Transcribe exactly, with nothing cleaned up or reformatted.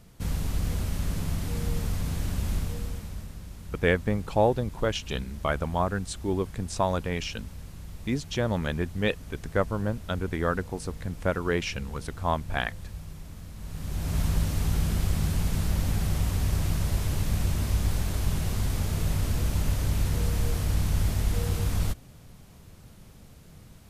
But they have been called in question by the modern school of consolidation. These gentlemen admit that the government under the Articles of Confederation was a compact.